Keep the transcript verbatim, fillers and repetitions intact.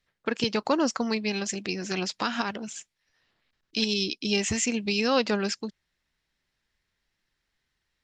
porque yo conozco muy bien los silbidos de los pájaros y, y ese silbido yo lo escucho